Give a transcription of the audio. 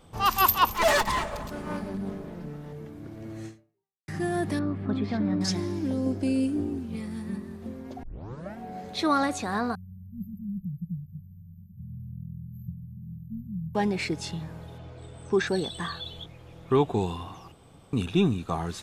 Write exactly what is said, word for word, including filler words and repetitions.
我去叫娘娘来。狮王来请安了。关的事情，不说也罢。如果你另一个儿子